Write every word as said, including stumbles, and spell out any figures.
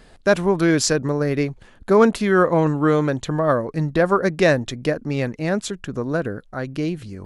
"That will do," said Milady. "Go into your own room, and tomorrow endeavor again to get me an answer to the letter I gave you."